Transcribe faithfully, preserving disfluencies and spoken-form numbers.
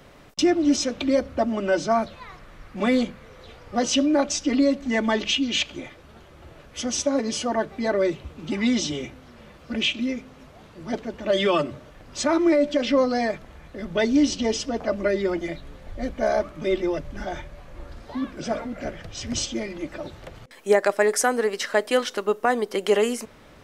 семьдесят лет тому назад мы, восемнадцатилетние мальчишки, в составе сорок первой дивизии пришли в этот район. Самые тяжелые бои здесь, в этом районе, это были вот на за хутор Свистельников. Яков Александрович хотел, чтобы память о героизме